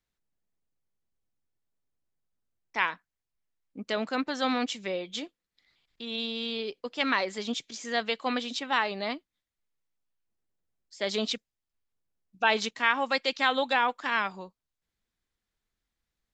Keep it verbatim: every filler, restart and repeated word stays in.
Tá. Então, Campos ou Monte Verde? E o que mais? A gente precisa ver como a gente vai, né? Se a gente vai de carro, vai ter que alugar o carro.